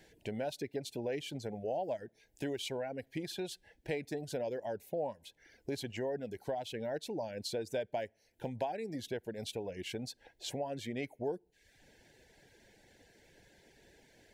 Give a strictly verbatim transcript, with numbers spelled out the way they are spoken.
domestic installations, and wall art through its ceramic pieces, paintings, and other art forms. Lisa Jordan of the Crossing Arts Alliance says that by combining these different installations, Swan's unique work